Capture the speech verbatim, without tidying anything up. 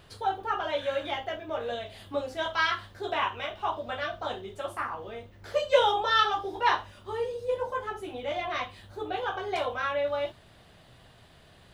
ช่วยกูทำอะไรเยอะแยะเต็มไปหมดเลยมึงเชื่อปะคือแบบแม่พอกูมานั่งเปิดลิสต์เจ้าสาวเว้ยคือเยอะมากแล้วกูก็แบบเฮ้ยทุกคนทำสิ่งนี้ได้ยังไงคือแม่งเรามันเร็วมากเลยเว้ย